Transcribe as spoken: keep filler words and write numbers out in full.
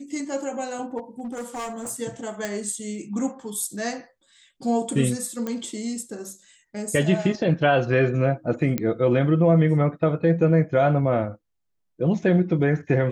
tentar trabalhar um pouco com performance através de grupos, né? Com outros Sim. instrumentistas. Que é Essa... difícil entrar às vezes, né? Assim, eu, eu lembro de um amigo meu que estava tentando entrar numa. Eu não sei muito bem os termos